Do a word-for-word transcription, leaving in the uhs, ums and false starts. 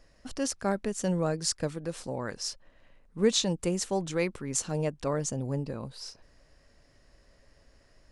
Softest carpets and rugs covered the floors. Rich and tasteful draperies hung at doors and windows.